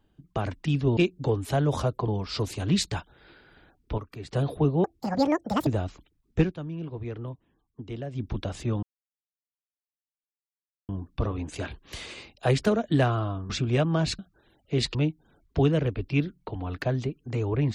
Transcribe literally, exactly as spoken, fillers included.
partido de Gonzalo Jacobo socialista, porque está en juego el gobierno de la ciudad, pero también el gobierno de la Diputación provincial. A esta hora la posibilidad más es que me pueda repetir como alcalde de Ourense.